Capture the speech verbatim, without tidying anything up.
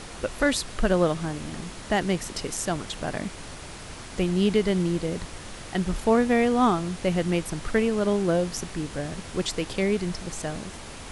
But first put a little honey in. That makes it taste so much better. They kneaded and kneaded, and before very long they had made some pretty little loaves of bee bread, which they carried into the cells.